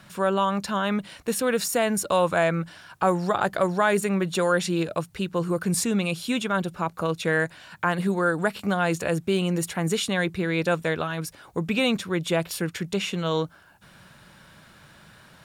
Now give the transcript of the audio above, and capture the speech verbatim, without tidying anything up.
for a long time. The sort of sense of um, a, like a rising majority of people who are consuming a huge amount of pop culture and who were recognised as being in this transitionary period of their lives were beginning to reject sort of traditional